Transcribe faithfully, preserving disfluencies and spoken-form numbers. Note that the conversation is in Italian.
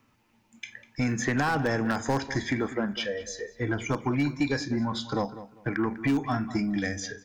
Ensenada era una forte filo-francese e la sua politica si dimostrò per lo più anti-inglese.